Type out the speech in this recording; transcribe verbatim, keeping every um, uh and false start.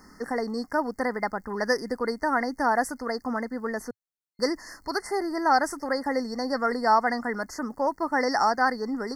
நீக்க உத்தரவிடப்பட்டுள்ளது. இதுகுறித்து அனைத்து அரசு துறைக்கும் அனுப்பியுள்ள சுற்றறிக்கையில் புதுச்சேரியில் அரசு துறைகளில் இணைய வழி ஆவணங்கள் மற்றும் கோப்புகளில் ஆதார் எண் வெளி